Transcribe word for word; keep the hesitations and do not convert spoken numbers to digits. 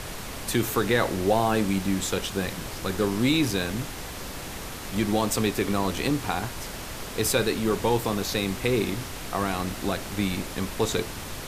to forget why we do such things. Like the reason you'd want somebody to acknowledge impact is so that you're both on the same page around like the implicit